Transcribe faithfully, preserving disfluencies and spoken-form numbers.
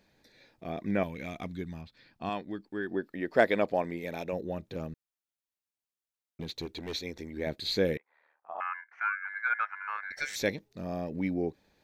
Uh, no, uh, I'm good, Miles. Um, we're, we're, we're, you're cracking up on me, and I don't want um, to, to miss anything you have to say. Uh, Second, uh, we will